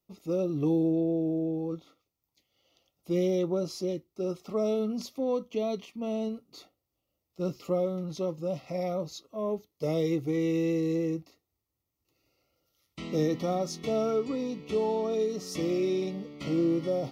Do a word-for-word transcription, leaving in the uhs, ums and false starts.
the Lord. There were set the thrones for judgment, the thrones of the house of David. Let us go rejoicing to the